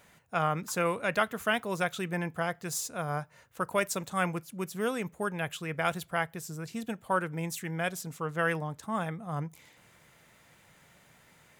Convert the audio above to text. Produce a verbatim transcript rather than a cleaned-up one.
Um, so uh, Doctor Frankl has actually been in practice uh, for quite some time. What's what's really important actually about his practice is that he's been part of mainstream medicine for a very long time. Um,